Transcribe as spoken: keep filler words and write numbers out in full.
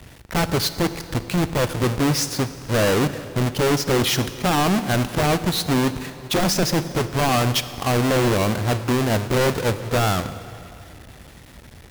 Cut a stick to keep off the beasts of prey in case they should come, and fell to sleep just as if the branch I lay on had been a bed of down.